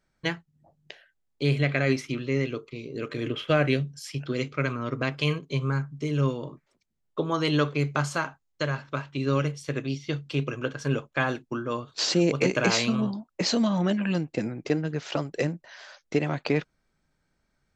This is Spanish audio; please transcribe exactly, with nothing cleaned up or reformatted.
es la cara visible de lo que, de lo que ve el usuario. Si tú eres programador backend, es más de lo, como de lo que pasa tras bastidores, servicios que, por ejemplo, te hacen los cálculos Sí, o te e- traen. eso, eso más o menos lo entiendo. Entiendo que front-end tiene más que ver